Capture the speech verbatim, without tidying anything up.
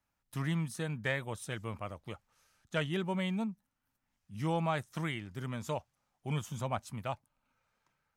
Dreams and Daggers 앨범을 받았고요. 자, 이 앨범에 있는 You're My Thrill 들으면서 오늘 순서 마칩니다.